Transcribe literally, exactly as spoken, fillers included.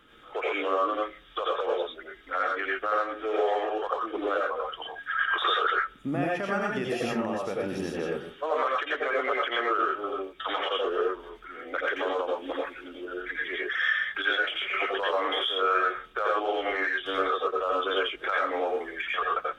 Məhkəmənin getişinə münasibətiniz necədir? Məhkəmənin məhkəmənin tamaşadır, məhkəmənin adamlar, bizim hukuqlarımız qəbul olunmuyor, bizim nəzərlərimiz təmin olunmuyor.